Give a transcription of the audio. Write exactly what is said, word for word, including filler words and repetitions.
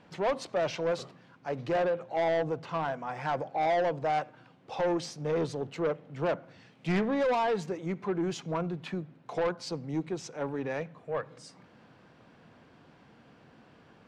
Throat specialist, I get it all the time. I have all of that post-nasal drip, drip. Do you realize that you produce one to two quarts of mucus every day? Quarts.